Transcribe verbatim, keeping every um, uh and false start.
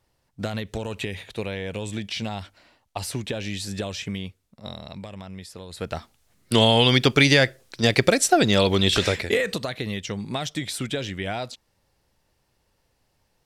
danej porote, ktorá je rozličná a súťažíš s ďalšími uh, barmanmi z celého sveta. No, ono mi to príde ako nejaké predstavenie alebo niečo také. Je to také niečo. Máš tých súťaží viac.